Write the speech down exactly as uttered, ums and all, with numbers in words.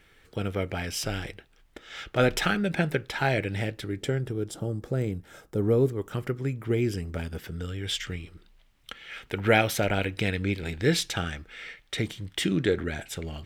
Guinevere by his side. By the time the panther tired and had to return to its home plain, the roes were comfortably grazing by the familiar stream. The drow set out again immediately, this time taking two dead rats along